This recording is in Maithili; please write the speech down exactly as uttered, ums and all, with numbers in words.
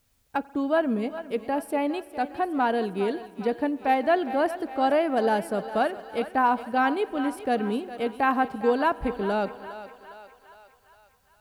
अक्टूबरमे एकटा सैनिक तखन मारल गेल जखन पैदल गस्त करय वला सब पर एकटा अफगानी पुलिसकर्मी एकटा हथगोला फेंकलक।